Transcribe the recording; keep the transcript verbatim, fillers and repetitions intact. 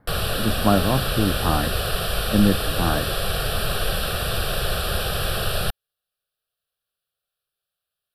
with my Raspberry Pi in its side.